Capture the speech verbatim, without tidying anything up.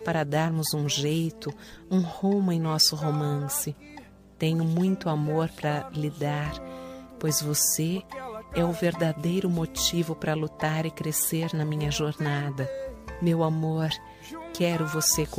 para darmos um jeito, um rumo em nosso romance. Tenho muito amor para lhe dar, pois você é o verdadeiro motivo para lutar e crescer na minha jornada. Meu amor, quero você comigo.